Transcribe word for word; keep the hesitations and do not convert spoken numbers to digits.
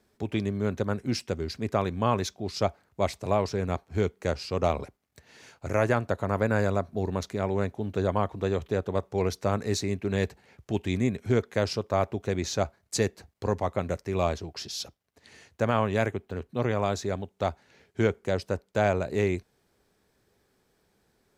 Putinin myöntämän ystävyysmitalin maaliskuussa vastalauseena hyökkäyssodalle. Rajan takana Venäjällä Murmanskin alueen kunta- ja maakuntajohtajat ovat puolestaan esiintyneet Putinin hyökkäyssotaa tukevissa Z propagandatilaisuuksissa. Tämä on järkyttänyt norjalaisia, mutta hyökkäystä täällä ei